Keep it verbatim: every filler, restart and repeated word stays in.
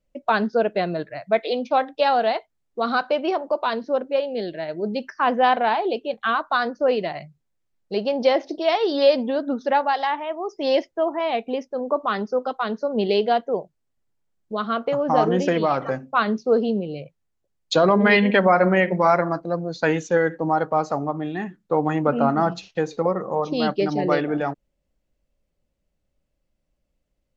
पांच सौ रुपया मिल रहा है, बट इन शॉर्ट क्या हो रहा है, वहां पे भी हमको पांच सौ रुपया ही मिल रहा है, वो दिख हजार रहा है लेकिन आ पांच सौ ही रहा है। लेकिन जस्ट क्या है, ये जो दूसरा वाला है वो सेफ तो है, एटलीस्ट तुमको पांच सौ का पांच सौ मिलेगा, तो वहां पे वो हाँ नहीं जरूरी सही नहीं है बात है। पांच सौ ही मिले। चलो मैं इनके बारे में एक बार मतलब सही से तुम्हारे पास आऊंगा मिलने, तो वहीं हम्म बताना हम्म, अच्छे से, और और मैं ठीक है अपना मोबाइल भी चलेगा। ले आऊंगा।